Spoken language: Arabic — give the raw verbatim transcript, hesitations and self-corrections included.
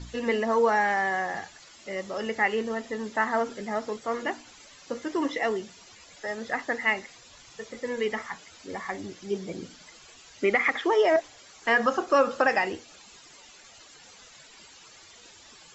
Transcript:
الفيلم اللي هو بقولك عليه اللي هو الفيلم بتاع هوا الهوا سلطان ده، قصته مش قوي مش احسن حاجه، بس الفيلم بيضحك بيضحك جدا يعني. بيضحك شويه، انا اتبسطت وانا بتفرج عليه.